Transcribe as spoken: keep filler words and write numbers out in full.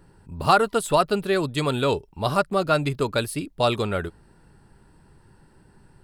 భారత స్వాతంత్ర్య ఉద్యమంలో మహాత్మా గాంధీతో కలిసి పాల్గొన్నాడు.